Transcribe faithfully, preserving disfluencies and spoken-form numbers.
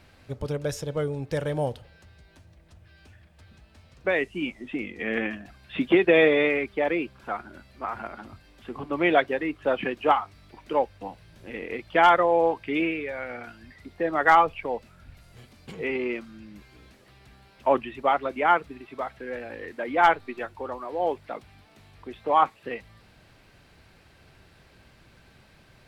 che potrebbe essere poi un terremoto. Beh sì, sì eh, si chiede chiarezza, ma secondo me la chiarezza c'è già, purtroppo. Eh, è chiaro che eh, il sistema calcio, eh, oggi si parla di arbitri, si parte dagli arbitri ancora una volta, questo asse